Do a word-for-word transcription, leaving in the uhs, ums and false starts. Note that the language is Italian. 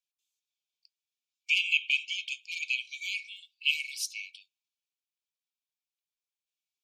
Venne bandito poi dal governo e arrestato.